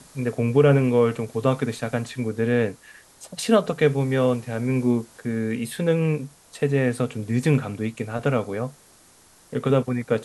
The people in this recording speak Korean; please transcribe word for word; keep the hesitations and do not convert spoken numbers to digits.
근데 공부라는 걸 좀 고등학교 때 시작한 친구들은 사실 어떻게 보면 대한민국 그 이 수능 체제에서 좀 늦은 감도 있긴 하더라고요. 그러다 보니까